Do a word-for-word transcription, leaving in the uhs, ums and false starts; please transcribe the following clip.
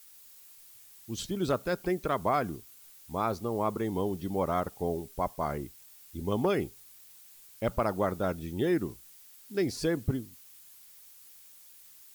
Os filhos até têm trabalho, mas não abrem mão de morar com papai e mamãe. É para guardar dinheiro? Nem sempre.